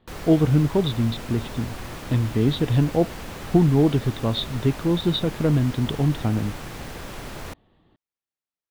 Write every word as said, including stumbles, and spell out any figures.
over hun godsdienstplichten en wees er hen op hoe nodig het was dikwijls de sacramenten te ontvangen.